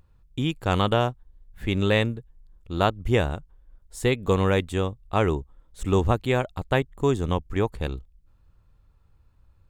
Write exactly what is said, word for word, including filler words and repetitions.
ই Canada, Finland, Latvia, check গণৰাজ্য আৰু স্লোভাকিয়াৰ আটাইতকৈ জনপ্ৰিয় খেল।